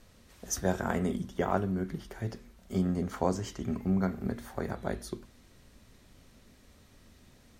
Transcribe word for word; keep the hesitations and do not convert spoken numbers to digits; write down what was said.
Es wäre eine ideale Möglichkeit, ihnen den vorsichtigen Umgang mit Feuer beizubringen.